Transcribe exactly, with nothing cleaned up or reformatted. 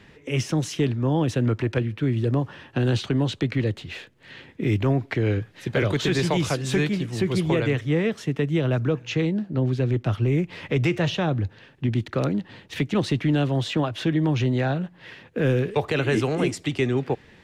essentiellement, et ça ne me plaît pas du tout évidemment, un instrument spéculatif. Et donc, euh, c'est pas alors, le côté décentralisé dit, ce qui vous ce pose qu'il problème. y a derrière, c'est-à-dire la blockchain dont vous avez parlé, est détachable du Bitcoin. Effectivement, c'est une invention absolument géniale. Euh, Pour quelle raison? Expliquez-nous. Pour...